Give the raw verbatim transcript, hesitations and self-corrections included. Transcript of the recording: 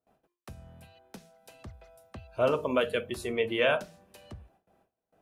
Halo pembaca P C Media,